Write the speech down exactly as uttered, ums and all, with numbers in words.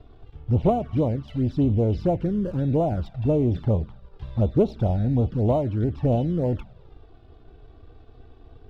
The flap joints receive their second and last glaze coat, but this time with the larger ten or